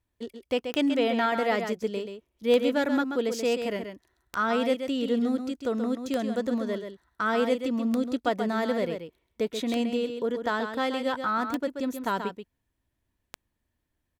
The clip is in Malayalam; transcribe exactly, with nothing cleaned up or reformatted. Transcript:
തെക്കൻ വേണാട് രാജ്യത്തിലെ രവിവർമ്മ കുലശേഖരൻ ആയിരത്തിയിരുന്നൂറ്റിതൊണ്ണൂറ്റിയൊൻപത് മുതൽ ആയിരത്തിമുന്നൂറ്റിപതിനാല് വരെ ദക്ഷിണേന്ത്യയിൽ ഒരു താൽക്കാലിക ആധിപത്യം സ്ഥാപിച്ചു.